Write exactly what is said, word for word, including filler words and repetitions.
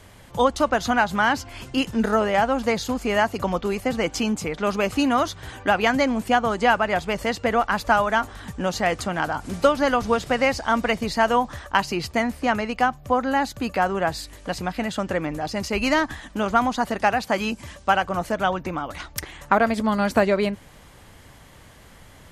Ocho personas más y rodeados de suciedad y, como tú dices, de chinches. Los vecinos lo habían denunciado ya varias veces, pero hasta ahora no se ha hecho nada. Dos de los huéspedes han precisado asistencia médica por las picaduras. Las imágenes son tremendas. Enseguida nos vamos a acercar hasta allí para conocer la última hora. Ahora mismo no está lloviendo.